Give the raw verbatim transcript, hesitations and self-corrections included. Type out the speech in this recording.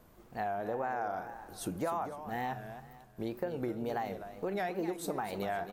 เรียกว่าสุดยอดนะมีเครื่องบินมีอะไรพูดง่ายคือยุคสมัยเนี่ย